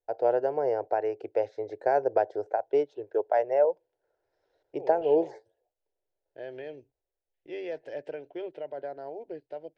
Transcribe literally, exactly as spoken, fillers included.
quatro horas da manhã. Parei aqui pertinho de casa, bati os tapetes, limpei o painel e tá Poxa, novo. é mesmo? E aí, é, é tranquilo trabalhar na Uber? Tava